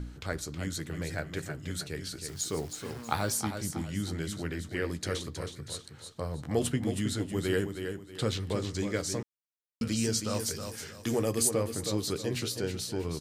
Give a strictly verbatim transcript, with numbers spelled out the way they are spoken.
types of music and may have different use cases. And so I see people using this where they barely touch the buttons. Uh, most people use it where they're touching buttons. Then you got some and stuff and doing other stuff, and so it's an interesting sort of